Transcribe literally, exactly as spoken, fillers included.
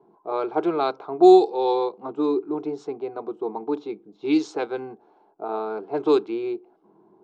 Lhajunla Thangbo Ngaju Lungtin Sengke number two Mangbochi G seven Henzo di